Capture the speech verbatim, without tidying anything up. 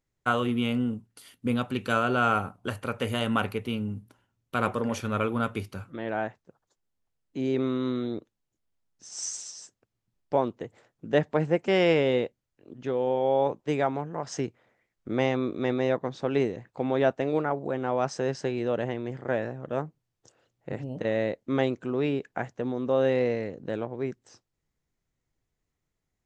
y bien, bien aplicada la, la estrategia de marketing para Ok, promocionar alguna pista. mira esto. Y mm, s- ponte, después de que yo, digámoslo así, me, me medio consolide, como ya tengo una buena base de seguidores en mis redes, ¿verdad? Ujú. Este, me incluí a este mundo de, de los beats.